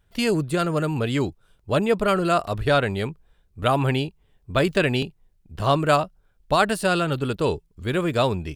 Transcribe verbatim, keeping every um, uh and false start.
జాతీయ ఉద్యానవనం మరియు వన్యప్రాణుల అభయారణ్యం బ్రాహ్మణి, బైతరణి, ధామ్రా, పాఠశాల నదులతో విరివిగా ఉంది.